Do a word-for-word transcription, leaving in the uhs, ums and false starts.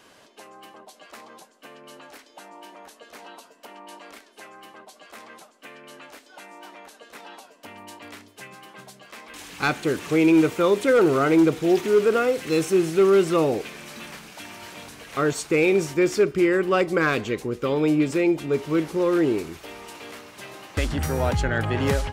After cleaning the filter and running the pool through the night, this is the result. Our stains disappeared like magic with only using liquid chlorine. Thank you for watching our video.